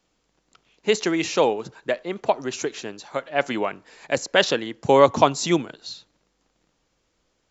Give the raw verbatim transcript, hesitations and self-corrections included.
History shows that import restrictions hurt everyone, especially poorer consumers.